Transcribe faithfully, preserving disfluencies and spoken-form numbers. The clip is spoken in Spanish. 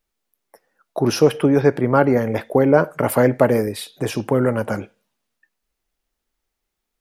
Cursó estudios de primaria en la escuela Rafael Paredes, de su pueblo natal.